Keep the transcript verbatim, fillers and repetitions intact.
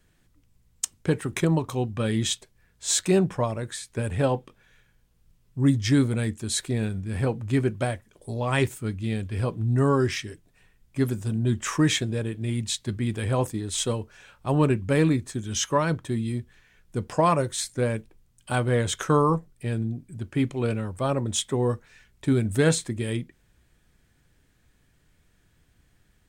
petrochemical-based skin products that help rejuvenate the skin, to help give it back life again, to help nourish it, give it the nutrition that it needs to be the healthiest. So I wanted Bailey to describe to you the products that I've asked her and the people in our vitamin store to investigate.